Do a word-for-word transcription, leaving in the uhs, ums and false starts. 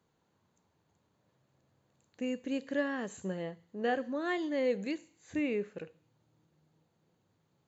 ты прекрасная нормальная без цифр